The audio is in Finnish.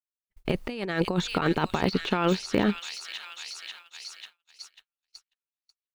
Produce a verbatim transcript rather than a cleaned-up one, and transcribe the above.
ettei enää koskaan tapaisi Charlesia.